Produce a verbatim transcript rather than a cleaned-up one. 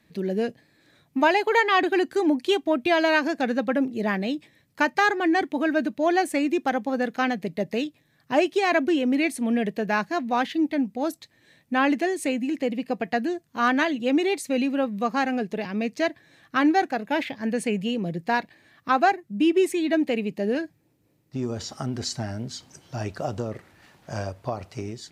தெரிவித்துள்ளது. வளைகுடா நாடுகளுக்கு முக்கிய போட்டியாளராக கருதப்படும் ஈரானை கத்தார் மன்னர் புகழ்வது போல செய்தி பரப்புவதற்கான திட்டத்தை ஐக்கிய அரபு எமிரேட்ஸ் முன்னெடுத்ததாக வாஷிங்டன் போஸ்ட் நாளிதழ் செய்தியில் தெரிவிக்கப்பட்டது. ஆனால் எமிரேட்ஸ் வெளியுறவு விவகாரங்கள் துறை அமைச்சர் அன்வர் கர்காஷ் அந்த செய்தியை மறுத்தார். அவர் பிபிசியிடம் தெரிவித்தது, The U S understands, like other uh, parties,